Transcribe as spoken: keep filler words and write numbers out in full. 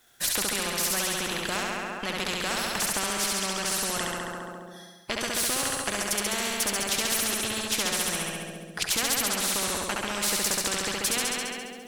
вступила в свои берега, на берегах осталось много ссоры. Этот ссор разделяется на честный и нечестный. К честному ссору относятся только те,